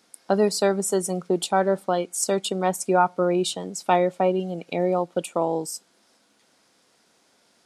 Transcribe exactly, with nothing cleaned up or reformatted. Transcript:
Other services include charter flights, search and rescue operations, firefighting and aerial patrols.